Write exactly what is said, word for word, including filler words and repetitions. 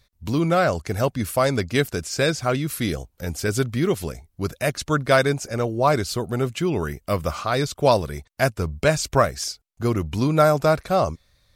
Blue Nile can help you find the gift that says how you feel and says it beautifully, with expert guidance and a wide assortment of jewelry of the highest quality at the best price. Go to Blue Nile dot com.